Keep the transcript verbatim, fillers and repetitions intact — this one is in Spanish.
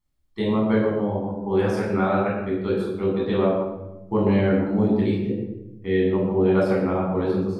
tema, pero no, no podés hacer nada al respecto. Eso creo que te va a poner muy triste, eh, no poder hacer nada por eso. Entonces